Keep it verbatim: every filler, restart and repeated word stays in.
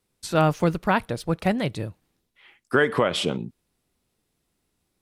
uh, for the practice? What can they do? Great question.